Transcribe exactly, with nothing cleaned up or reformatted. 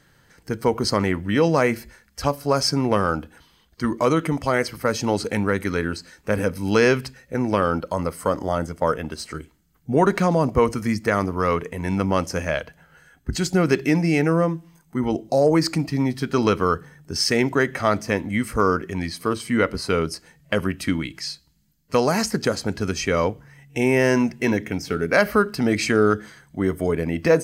that focus on a real-life, tough lesson learned through other compliance professionals and regulators that have lived and learned on the front lines of our industry. More to come on both of these down the road and in the months ahead. But just know that in the interim, we will always continue to deliver the same great content you've heard in these first few episodes every two weeks. The last adjustment to the show, and in a concerted effort to make sure we avoid any dead